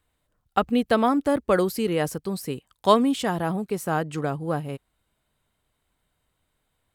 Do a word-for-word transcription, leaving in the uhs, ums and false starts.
اپنی تمام تر پڑوسی ریاستوں سے قومی شاہراہوں کے ساتھ جڑا ہوا ہے۔